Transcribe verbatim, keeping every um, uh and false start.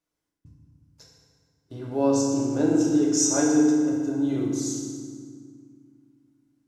He was immensely excited at the news.